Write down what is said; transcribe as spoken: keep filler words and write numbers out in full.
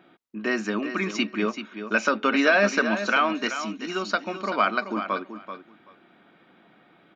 Desde un principio, las autoridades se mostraron decididos a comprobar la culpabilidad.